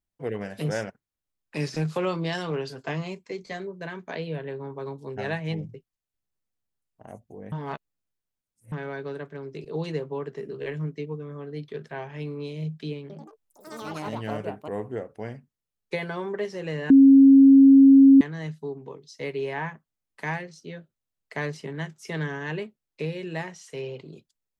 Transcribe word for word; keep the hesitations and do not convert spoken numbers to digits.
Pero Es, Venezuela. eso es colombiano, pero eso están este, echando trampa ahí, ¿vale? Como para confundir a Ah, la pues. gente. Ah, pues. Vamos a ver, voy con otra preguntita. Uy, deporte. Tú que eres un tipo que, mejor dicho, trabaja en E S P N. Señor, el propio, ah, pues. ¿Qué nombre se le da a la de fútbol? Serie A, Calcio, Calcio Nazionale, en la serie.